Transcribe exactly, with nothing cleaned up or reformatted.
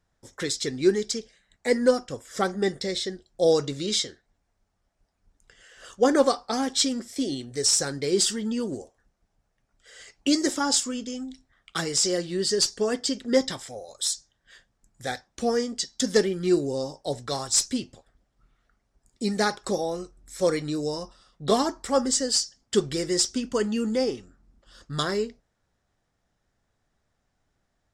of Christian unity and not of fragmentation or division. One overarching theme this Sunday is renewal. In the first reading, Isaiah uses poetic metaphors that point to the renewal of God's people. In that call for renewal, God promises to give his people a new name, my